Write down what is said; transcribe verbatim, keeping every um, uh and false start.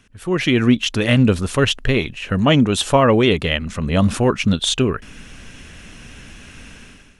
Before she had reached the end of the first page, her mind was far away again from the unfortunate story.